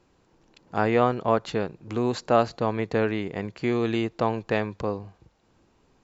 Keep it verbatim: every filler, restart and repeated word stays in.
Ion Orchard Blue Stars Dormitory and Kiew Lee Tong Temple